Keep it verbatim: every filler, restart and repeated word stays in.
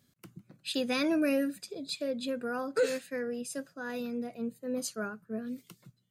She then moved to Gibraltar for resupply in the infamous Rock Run.